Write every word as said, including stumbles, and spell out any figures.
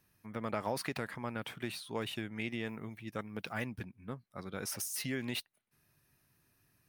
Und wenn man da rausgeht, da kann man natürlich solche Medien irgendwie dann mit einbinden, ne? Also da ist das Ziel nicht,